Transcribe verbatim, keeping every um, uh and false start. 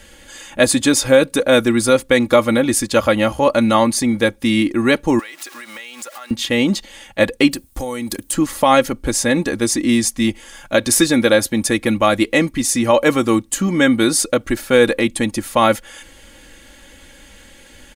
As you just heard, uh, the Reserve Bank Governor, Lesetja Kganyago, announcing that the repo rate remains unchanged at eight point two five percent. This is the uh, decision that has been taken by the M P C. However, though, two members uh, preferred eight point two five.